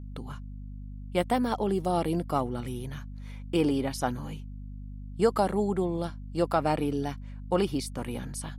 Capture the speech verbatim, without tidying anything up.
hattua. Ja tämä oli vaarin kaulaliina, Elida sanoi. Joka ruudulla, joka värillä oli historiansa.